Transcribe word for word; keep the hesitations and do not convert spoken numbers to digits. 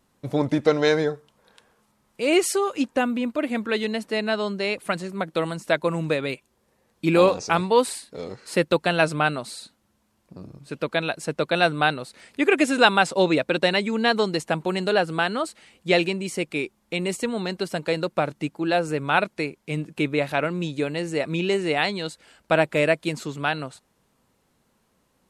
Un puntito en medio. Eso, y también, por ejemplo, hay una escena donde Frances McDormand está con un bebé. Y luego ah, sí. ambos uh. se tocan las manos. Uh. Se tocan, la, se tocan las manos. Yo creo que esa es la más obvia, pero también hay una donde están poniendo las manos y alguien dice que en este momento están cayendo partículas de Marte en, que viajaron millones de, miles de años para caer aquí en sus manos.